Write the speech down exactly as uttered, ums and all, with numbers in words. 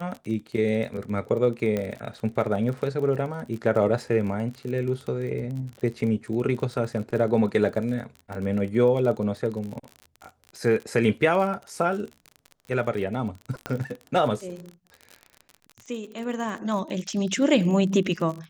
y que me acuerdo que hace un par de años fue ese programa y claro, ahora se ve más en Chile el uso de, de chimichurri y cosas así. Antes era como que la carne, al menos yo la conocía como... Se, se limpiaba, sal y a la parrilla, nada más. Nada más. Sí. Sí, es verdad. No, el chimichurri es muy típico.